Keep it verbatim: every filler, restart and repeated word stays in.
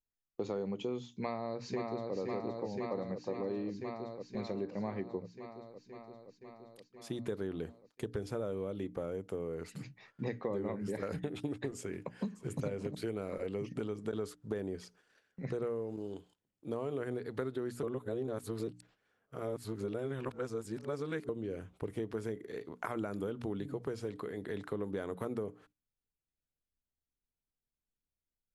Pues había muchos más sitios para hacerlos como para meterlo ahí en Salitre Mágico. Sí, terrible. ¿Qué pensará Dua Lipa de todo esto? De Colombia. Está, sí, está decepcionada de los, de los, de los venues. Pero mm, no, en lo gene- pero yo he visto local y a Susel, a Susel en López así raso le Colombia, porque pues eh, eh, hablando del público, pues el, co- el colombiano cuando